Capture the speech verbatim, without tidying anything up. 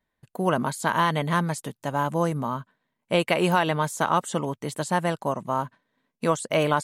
kuulemassa äänen hämmästyttävää voimaa, eikä ihailemassa absoluuttista sävelkorvaa, jos ei laske